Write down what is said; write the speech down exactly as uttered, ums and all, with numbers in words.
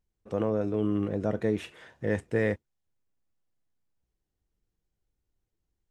tono del Doom, el Dark Age. Este,